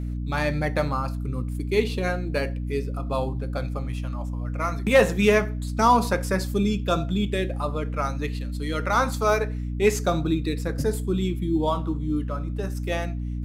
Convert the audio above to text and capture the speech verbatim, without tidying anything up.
my MetaMask notification that is about the confirmation of our transaction. Yes, we have now successfully completed our transaction. So your transfer is completed successfully. If you want to view it on Etherscan,